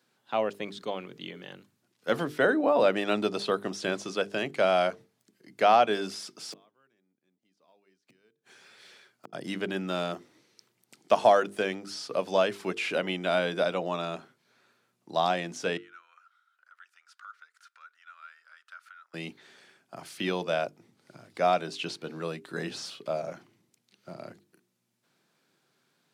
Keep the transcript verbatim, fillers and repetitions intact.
How are things going with you, man? Ever very well. I mean, under the circumstances, I think uh, God is sovereign and, and He's always good, uh, even in the the hard things of life. Which I mean, I, I don't want to lie and say you know everything's perfect, but you know, I, I definitely uh, feel that uh, God has just been really grace, uh, uh,